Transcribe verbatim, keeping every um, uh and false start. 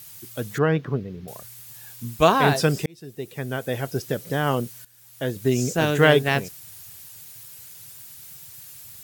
a drag queen anymore. But in some cases, they cannot. They have to step down as being so a drag queen.